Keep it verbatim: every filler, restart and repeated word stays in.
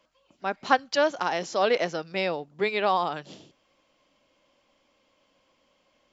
My punches are as solid as a male bring it on